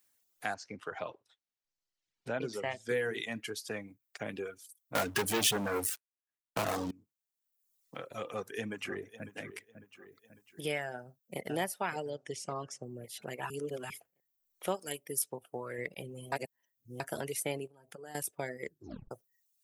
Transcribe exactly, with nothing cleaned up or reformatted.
asking for help. That exactly. is a very interesting kind of uh, division of um, of imagery, I think. Imagery, imagery. Yeah, and that's why I love this song so much. Like I really like felt like this before, and then I, I can understand even like the last part of